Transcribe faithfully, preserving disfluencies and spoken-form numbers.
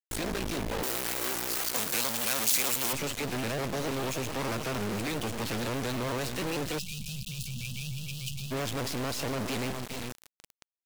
del tiempo. Los cielos nubosos que tendrán poco nubosos por la tarde. Los vientos procederán del noroeste mientras las máximas se mantienen.